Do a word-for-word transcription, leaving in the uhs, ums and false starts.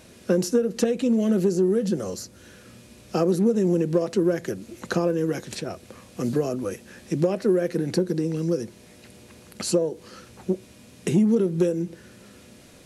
Instead of taking one of his originals, I was with him when he brought the record, Colony Record Shop on Broadway. He bought the record and took it to England with him. So he would have been